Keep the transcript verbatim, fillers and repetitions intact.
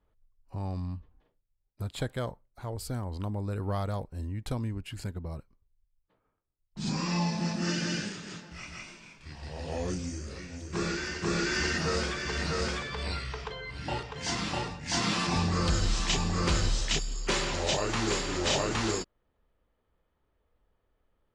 Um, now check out how it sounds, and I'm gonna let it ride out, and you tell me what you think about it. Oh yeah.